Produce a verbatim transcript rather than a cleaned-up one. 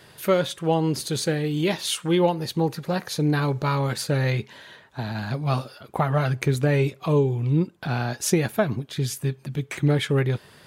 first ones to say, yes, we want this multiplex, and now Bauer say, uh, well, quite rightly, because they own uh, C F M, which is the, the big commercial radio.